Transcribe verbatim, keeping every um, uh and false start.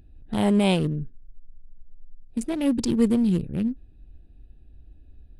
Her name. Is there nobody within hearing?